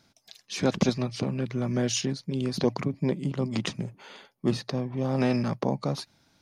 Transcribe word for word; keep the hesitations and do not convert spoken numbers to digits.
Świat przeznaczony dla mężczyzn jest okrutny i logiczny, wystawiany na pokaz